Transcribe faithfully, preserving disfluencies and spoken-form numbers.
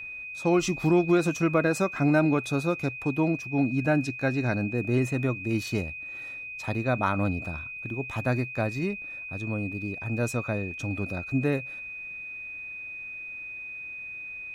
서울시 구로구에서 출발해서 강남 거쳐서 개포동 주공 이 단지까지 가는데 매일 새벽 네 시에 자리가 만 원이다. 그리고 바닥에까지 아주머니들이 앉아서 갈 정도다. 근데